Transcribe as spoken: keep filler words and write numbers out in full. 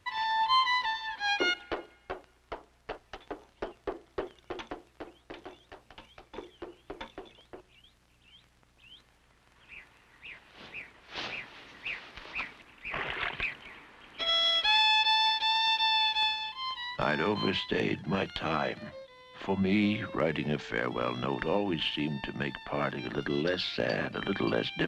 I'd overstayed my time. For me, writing a farewell note always seemed to make parting a little less sad, a little less difficult.